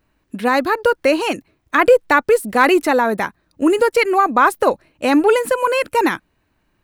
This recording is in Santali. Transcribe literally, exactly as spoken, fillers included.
ᱰᱨᱟᱭᱵᱷᱟᱨ ᱫᱚ ᱛᱮᱦᱮᱧ ᱟᱹᱰᱤ ᱛᱟᱹᱯᱤᱥ ᱜᱟᱹᱰᱤᱭ ᱪᱟᱞᱟᱣ ᱮᱫᱟ ᱾ ᱩᱱᱤ ᱫᱚ ᱪᱮᱫ ᱱᱚᱶᱟ ᱵᱟᱥ ᱫᱚ ᱮᱢᱵᱩᱞᱮᱱᱥᱼᱮ ᱢᱚᱱᱮᱭᱮᱫ ᱠᱟᱱᱟ ?